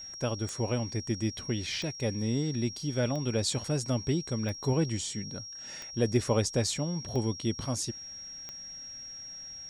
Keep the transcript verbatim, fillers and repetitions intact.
hectares de forêt ont été détruits chaque année, l'équivalent de la surface d'un pays comme la Corée du Sud. La déforestation, provoquée principalement